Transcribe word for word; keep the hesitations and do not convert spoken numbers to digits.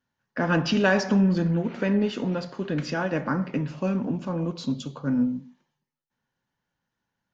Garantieleistungen sind notwendig, um das Potenzial der Bank in vollem Umfang nutzen zu können.